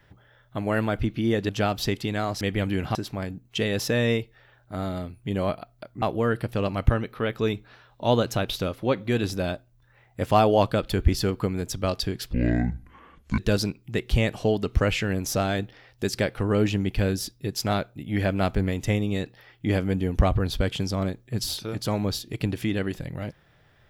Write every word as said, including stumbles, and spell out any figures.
I'm wearing my P P E. I did job safety analysis. Maybe I'm doing hospice, my J S A. Um, you know, at work, I filled out my permit correctly. All that type of stuff. What good is that if I walk up to a piece of equipment that's about to explode? It doesn't, that can't hold the pressure inside, that's got corrosion because it's not, you have not been maintaining it, you haven't been doing proper inspections on it. It's, so, it's almost, it can defeat everything, right?